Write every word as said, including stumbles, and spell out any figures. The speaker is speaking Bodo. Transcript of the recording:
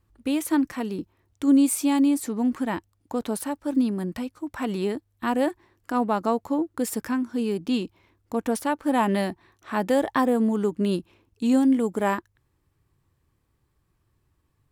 बे सानखालि टुनीशियानि सुबुंफोरा गथ'साफोरनि मोनथायखौ फालियो आरो गावबागावखौ गोसोखां होयो दि गथ'साफोरानो हादोर आरो मुलुगनि इयुन लुग्रा।